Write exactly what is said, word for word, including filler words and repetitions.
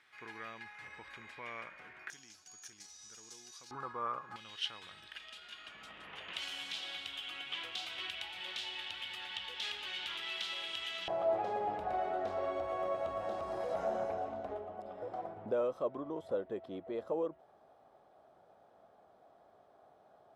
پروګرام پښتونخوا کلی په کلی درورو خبرونه به منور شاه وړاندې کړي. د خبرونو سرټکی پیښور